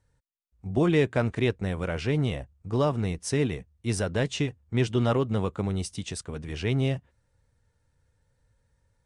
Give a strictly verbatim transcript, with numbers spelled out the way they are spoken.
Более конкретное выражение, главные цели и задачи международного коммунистического движения